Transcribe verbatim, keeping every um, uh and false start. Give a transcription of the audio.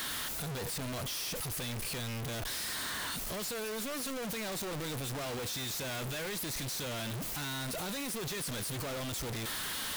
a bit too much, I think. And uh, also, there's also one thing I also want to bring up as well, which is uh, there is this concern, and I think it's legitimate, to be quite honest with you.